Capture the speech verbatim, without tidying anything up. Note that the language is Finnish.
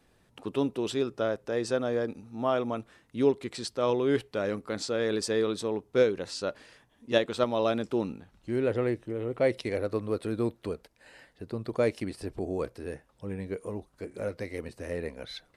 Kun tuntuu siltä, että ei sen ajan maailman julkiksista ollut yhtään, jonka kanssa eilis ei olisi ollut pöydässä. Jäikö samanlainen tunne? Kyllä se oli, kyllä se oli kaikki kanssa. Tuntui, että se oli tuttu. Että se tuntui kaikki, mistä se puhuu, että se oli niin ollut tekemistä heidän kanssaan.